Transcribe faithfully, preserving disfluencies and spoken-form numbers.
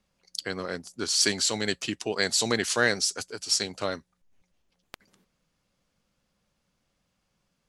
you know, and just seeing so many people and so many friends at, at the same time.